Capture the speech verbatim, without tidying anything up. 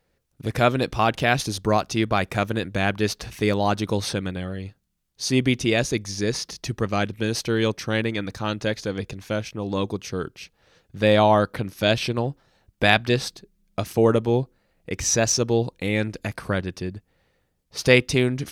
The Covenant Podcast is brought to you by Covenant Baptist Theological Seminary. C B T S exists to provide ministerial training in the context of a confessional local church. They are confessional, Baptist, affordable, accessible, and accredited. Stay tuned